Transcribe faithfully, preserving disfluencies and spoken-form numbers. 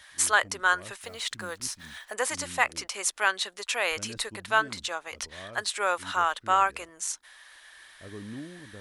slight demand for finished goods, and as it affected his branch of the trade, he took advantage of it and drove hard bargains.